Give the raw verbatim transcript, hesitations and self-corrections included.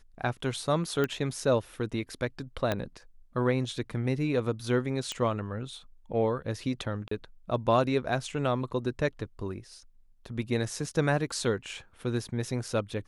after some search himself for the expected planet, arranged a committee of observing astronomers, or, as he termed it, a body of astronomical detective police, to begin a systematic search for this missing subject